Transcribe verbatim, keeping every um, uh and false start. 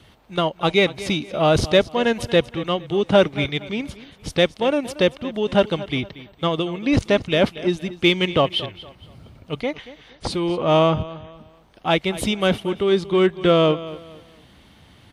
Now again, see, uh, step one and step two, now both are green. It means step one and step two both are complete. Now the only step left is the payment option. Okay, so uh, I can see my photo is good. Uh,